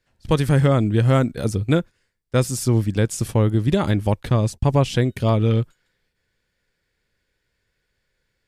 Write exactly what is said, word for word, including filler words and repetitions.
Spotify hören. Wir hören, also, ne? Das ist so wie letzte Folge. Wieder ein Vodcast. Papa schenkt gerade